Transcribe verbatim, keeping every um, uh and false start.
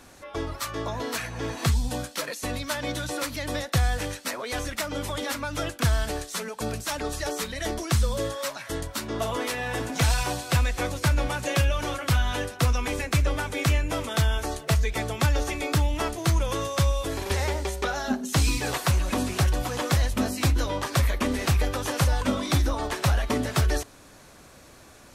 Tú eres el imán y yo soy el metal. Me voy acercando y voy armando el plan. Solo con pensarlo se acelera el pulso. Oh yeah, ya, ya me está gustando más de lo normal. Todos mis sentidos van pidiendo más. Esto hay que tomarlo sin ningún apuro. Despacito, quiero respirar tu cuello despacito. Deja que te diga cosas al oído para que te acuerdes.